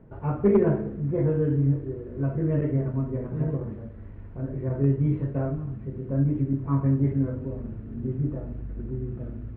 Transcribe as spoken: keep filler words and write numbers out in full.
Après la guerre de, la première guerre mondiale en quatorze, j'avais dix-sept ans, c'était en dix-huit, enfin dix-neuf, dix-huit ans, dix-huit ans.